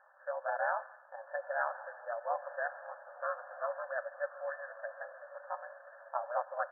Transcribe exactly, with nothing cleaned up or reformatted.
fill that out and take it out to the uh, welcome desk once the service is over. We have a gift for you to say thank you for coming. Uh, we also like